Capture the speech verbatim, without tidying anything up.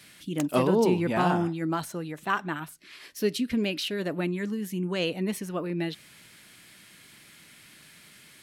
heat and it'll oh, do your yeah. bone, your muscle, your fat mass, so that you can make sure that when you're losing weight, and this is what we measure